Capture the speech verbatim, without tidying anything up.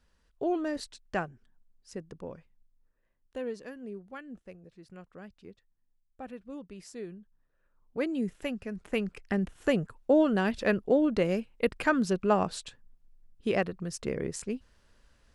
"Almost done," said the boy. "There is only one thing that is not right yet, but it will be soon. When you think and think and think all night and all day, it comes at last," he added mysteriously.